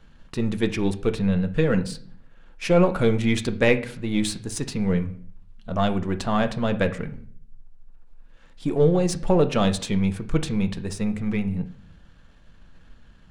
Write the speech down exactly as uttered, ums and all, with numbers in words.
individuals put in an appearance, Sherlock Holmes used to beg for the use of the sitting room, and I would retire to my bedroom. He always apologized to me for putting me to this inconvenience.